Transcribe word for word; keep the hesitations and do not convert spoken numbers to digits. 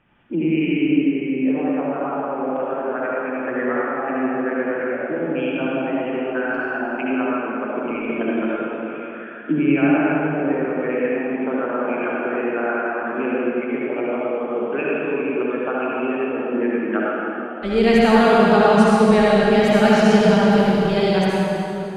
y hemos estado trabajando con todas las empresas que nos interesaban a nivel de retroalimentación y damos a ellos una mínima por su utilización del software. Y ahora mismo pues lo que hemos visto a través de caso de la mayoría de los edificios colapsados por completo y los que están en pie pues muy debilitados. Ayer a esta hora contábamos con que estaba estudiando la tecnología y las